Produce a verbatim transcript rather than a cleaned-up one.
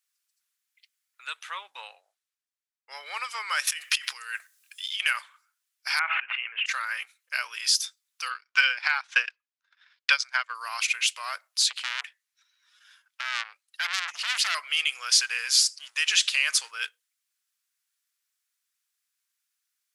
The Pro Bowl. Well, one of them, I think people are, you know, half the team is trying, at least. The, the half that doesn't have a roster spot secured. Um, I mean, here's how meaningless it is. They just canceled it.